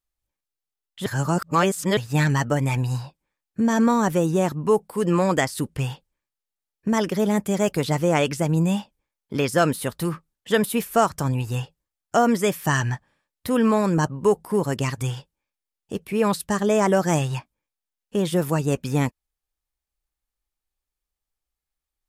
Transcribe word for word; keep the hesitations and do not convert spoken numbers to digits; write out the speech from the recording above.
Je reconnais rien, ma bonne amie. Maman avait hier beaucoup de monde à souper. Malgré l'intérêt que j'avais à examiner, les hommes surtout, je me suis fort ennuyée. Hommes et femmes, tout le monde m'a beaucoup regardée. Et puis on se parlait à l'oreille. Et je voyais bien